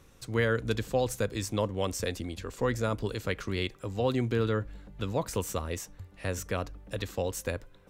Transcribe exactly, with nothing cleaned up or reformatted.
where the default step is not one centimeter. For example, if I create a volume builder, the voxel size has got a default step